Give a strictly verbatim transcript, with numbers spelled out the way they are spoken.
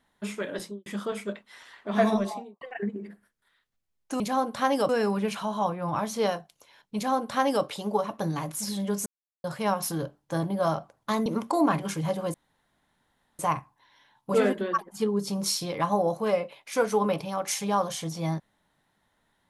水了，请你去喝水，然后还有什么请你站立。对，你知道它那个，对，我觉得超好用，而且你知道它那个苹果，它本来自身就自的黑曜石的那个安，你们购买这个水，它就会在。我就是对对对。记录经期，然后我会设置我每天要吃药的时间，